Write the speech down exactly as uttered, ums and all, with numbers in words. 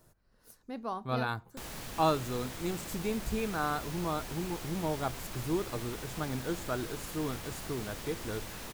Bon, voilà. Ja. Also, nämlich zu dem Thema Humor, Humor, Humor hab's gesucht, also ich meine, ich, weil ich so, ich so, das wirklich.